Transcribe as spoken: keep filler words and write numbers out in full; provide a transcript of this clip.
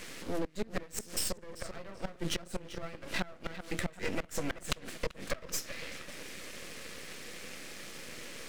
want to do this, so, so I don't want the just and dry account not because it makes a mess if it goes.